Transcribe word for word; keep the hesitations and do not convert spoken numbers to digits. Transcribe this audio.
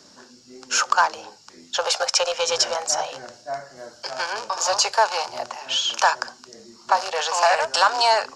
szukali, żebyśmy chcieli wiedzieć więcej. Mhm. Zaciekawienie też. Tak. Pani reżyser, dla mnie